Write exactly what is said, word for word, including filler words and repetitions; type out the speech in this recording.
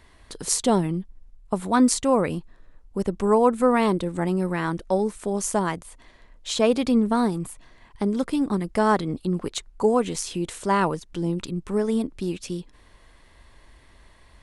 of stone, of one story, with a broad veranda running around all four sides, shaded in vines, and looking on a garden in which gorgeous-hued flowers bloomed in brilliant beauty.